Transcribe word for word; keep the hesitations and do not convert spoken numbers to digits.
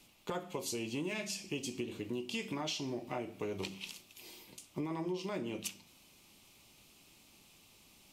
Как подсоединять эти переходники к нашему iPad? Она нам нужна? Нет.